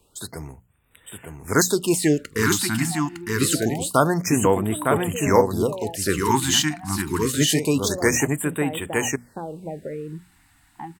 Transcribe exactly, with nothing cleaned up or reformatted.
му. Връщайки се от Ерусалим, високопоставен чиновник от Етиопия се возеше в колесницата и четеше.